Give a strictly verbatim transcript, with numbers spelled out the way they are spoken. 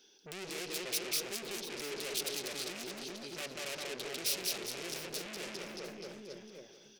Die reeks was oorspronkelijk bedoeld als een trilogie, waarbij de producties van